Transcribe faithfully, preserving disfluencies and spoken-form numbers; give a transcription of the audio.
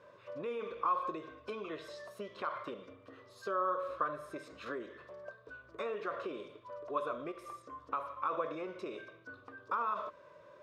Named after the English sea captain Sir Francis Drake, El Drake was a mix of aguardiente, a